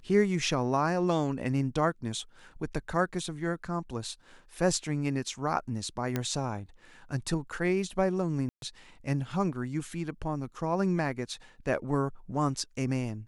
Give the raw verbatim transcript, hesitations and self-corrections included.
Here you shall lie alone and in darkness, with the carcass of your accomplice festering in its rottenness by your side, until crazed by loneliness and hunger you feed upon the crawling maggots that were once a man.